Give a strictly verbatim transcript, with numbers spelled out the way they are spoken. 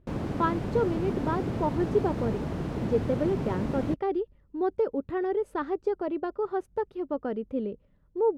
ପାଞ୍ଚ ମିନିଟ୍ ବାଦ ପହଞ୍ଚିବା ପରେ ଯେତେବେଳେ ବ୍ୟାଙ୍କ ଅଧିକାରୀ ମୋତେ ଉଠାଣରେ ସାହାଯ୍ୟ କରିବାକୁ ହସ୍ତକ୍ଷେପ କରିଥିଲେ, ମୁଁ